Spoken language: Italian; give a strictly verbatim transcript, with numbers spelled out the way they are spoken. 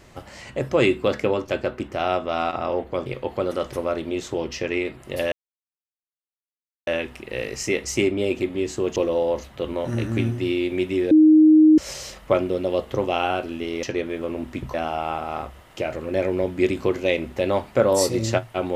E poi qualche volta capitava, o quando, o quando andavo a trovare i miei suoceri, eh, eh, sia, sia i miei che i miei suoceri l'orto, no? Mm-hmm. E quindi mi divertivo quando andavo a trovarli, avevano un piccolo, chiaro, non era un hobby ricorrente, no? Però sì. diciamo